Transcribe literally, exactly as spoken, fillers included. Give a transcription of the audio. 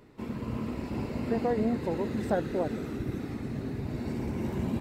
这边已经走到第三段了。